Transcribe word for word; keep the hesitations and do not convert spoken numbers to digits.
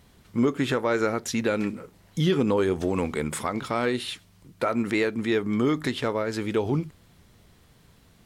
Möglicherweise hat sie dann ihre neue Wohnung in Frankreich. Dann werden wir möglicherweise wieder Hund.